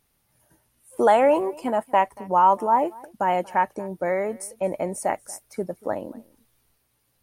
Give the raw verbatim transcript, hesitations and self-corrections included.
Flaring can affect wildlife by attracting birds and insects to the flame.